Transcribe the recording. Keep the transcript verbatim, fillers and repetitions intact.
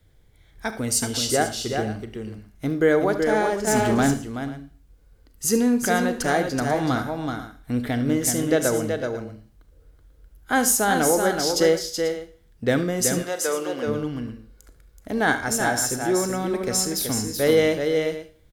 akwansinhyia edo no embre wata zijuman zinin kan taaj na homa nkran mensin dada won ansa na wobeche dem mensin dada won mun na asase bio no ne kese som beye